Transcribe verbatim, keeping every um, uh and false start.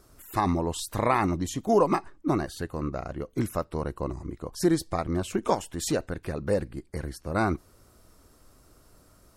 Famolo strano di sicuro, ma non è secondario il fattore economico. Si risparmia sui costi, sia perché alberghi e ristoranti